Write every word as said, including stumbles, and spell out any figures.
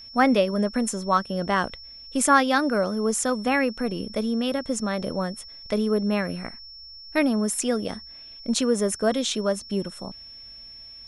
One day when the prince was walking about, he saw a young girl who was so very pretty that he made up his mind at once that he would marry her. Her name was Celia, and she was as good as she was beautiful.